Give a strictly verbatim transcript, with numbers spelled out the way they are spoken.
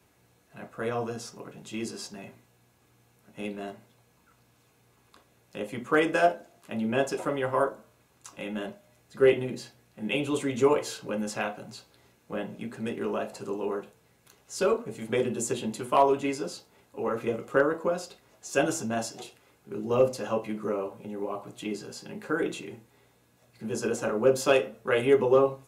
And I pray all this, Lord, in Jesus' name. Amen. And if you prayed that and you meant it from your heart, amen. It's great news. And angels rejoice when this happens, when you commit your life to the Lord. So, if you've made a decision to follow Jesus, or if you have a prayer request, send us a message. We would love to help you grow in your walk with Jesus and encourage you. You can visit us at our website right here below,